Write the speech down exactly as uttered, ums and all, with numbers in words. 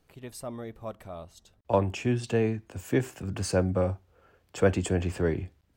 Executive Summary Podcast on Tuesday, the fifth of December, twenty twenty-three.